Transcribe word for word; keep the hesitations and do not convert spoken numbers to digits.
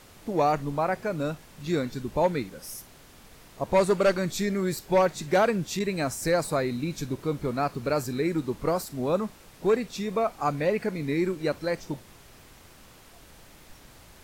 atuar no Maracanã diante do Palmeiras. Após o Bragantino e o Sport garantirem acesso à elite do Campeonato Brasileiro do próximo ano, Coritiba, América Mineiro e Atlético